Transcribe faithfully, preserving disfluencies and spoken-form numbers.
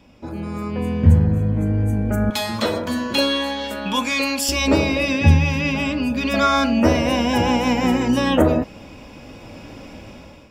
Bugün senin günün anne.